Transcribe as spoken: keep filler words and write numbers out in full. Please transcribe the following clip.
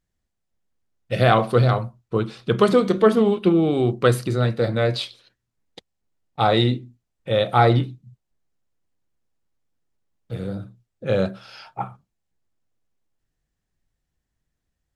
É real, foi real. Foi. Depois tu, depois tu, tu pesquisa na internet, aí, é, aí, é, é,